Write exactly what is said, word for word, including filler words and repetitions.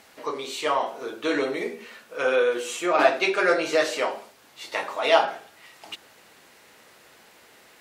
Commission de l'ONU euh, sur la décolonisation. C'est incroyable.